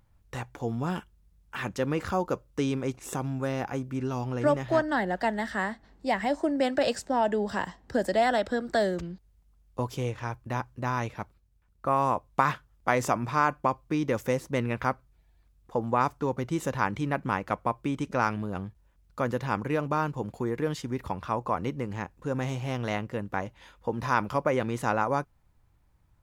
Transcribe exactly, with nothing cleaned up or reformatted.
แต่ผมว่าอาจจะไม่เข้ากับธีมไอ้ somewhere I belong อะไรนี่นะรบกวนหน่อยแล้วกันนะคะอยากให้คุณเบนซ์ไป explore ดูค่ะเผื่อจะได้อะไรเพิ่มเติมโอเคครับได้ได้ครับก็ปะไปสัมภาษณ์ป๊อปปี้เดอะเฟสเบนกันครับผมวาร์ปตัวไปที่สถานที่นัดหมายกับป๊อปปี้ที่กลางเมืองก่อนจะถามเรื่องบ้านผมคุยเรื่องชีวิตของเขาก่อนนิดนึงฮะเพื่อไม่ให้แห้งแล้งเกินไปผมถามเขาไปอย่างมีสาระว่า